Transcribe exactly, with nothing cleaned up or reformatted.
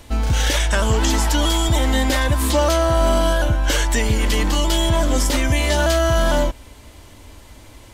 I hope she's tuning in at four to hear me booming on her stereo.